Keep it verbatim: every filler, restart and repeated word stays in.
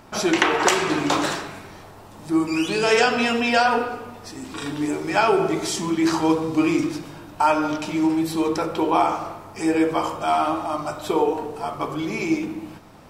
שכותב והוא מביא ראיה מירמיהו. מירמיהו ביקשו לכרות ברית על קיום מצוות התורה ערב המצור הבבלי,